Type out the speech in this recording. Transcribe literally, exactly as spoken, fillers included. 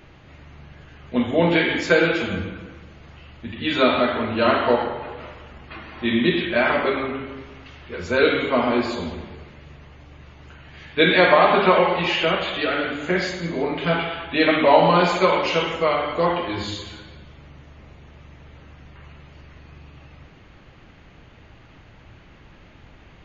und wohnte in Zelten mit Isaak und Jakob, den Miterben derselben Verheißung. Denn er wartete auf die Stadt, die einen festen Grund hat, deren Baumeister und Schöpfer Gott ist.